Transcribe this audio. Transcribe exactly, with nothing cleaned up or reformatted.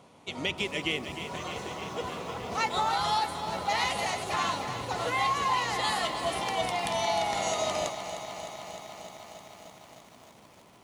Make it again. Hi boys, the band has come. Congratulations.